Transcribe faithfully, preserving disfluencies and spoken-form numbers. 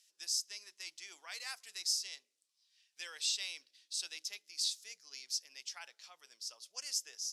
this thing that they do right after they sin. They're ashamed, so they take these fig leaves and they try to cover themselves. What is this?